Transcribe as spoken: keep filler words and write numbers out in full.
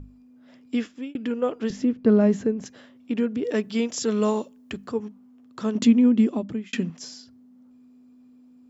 If we do not receive the license, it would be against the law to com- continue the operations.